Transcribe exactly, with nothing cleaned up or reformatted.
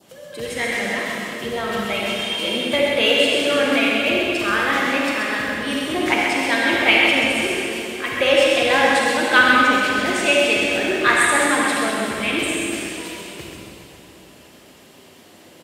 చూసారు కదా ఇలా ఉంటాయి, ఎంత టేస్టీగా ఉంటాయంటే చాలా అంటే చాలా. మీరు కూడా ఖచ్చితంగా ట్రై చేసి ఆ టేస్ట్ ఎలా వచ్చిందో కామెంట్ సెక్షన్లో షేర్ చేసుకోండి, అస్సలు మర్చిపోండి ఫ్రెండ్స్.